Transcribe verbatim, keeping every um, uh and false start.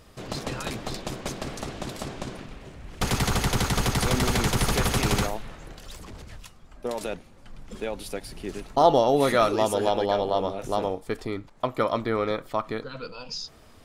He's behind us. One moving fifteen, y'all. They're all dead. They all just executed. Llama, oh my god, llama, llama, llama, llama, llama, llama, fifteen. I'm go, I'm doing it. Fuck it. Grab it, Max.